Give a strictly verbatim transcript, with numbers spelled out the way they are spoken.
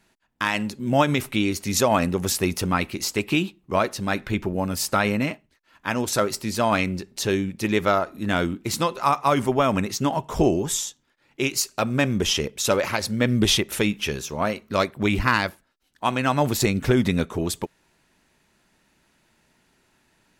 And My Mifki is designed, obviously, to make it sticky, right? To make people want to stay in it. And also it's designed to deliver, you know, it's not uh, overwhelming. It's not a course. It's a membership. So it has membership features, right? Like we have, I mean, I'm obviously including a course, but